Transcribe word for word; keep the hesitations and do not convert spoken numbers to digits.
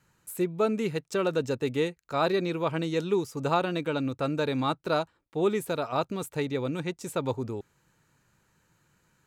ಸಿಬ್ಬಂದಿ ಹೆಚ್ಚಳದ ಜತೆಗೆ ಕಾರ್ಯನಿರ್ವಹಣೆಯಲ್ಲೂ ಸುಧಾರಣೆಗಳನ್ನು ತಂದರೆ ಮಾತ್ರ ಪೊಲೀಸರ ಆತ್ಮಸ್ಥೈರ್ಯವನ್ನು ಹೆಚ್ಚಿಸಬಹುದು.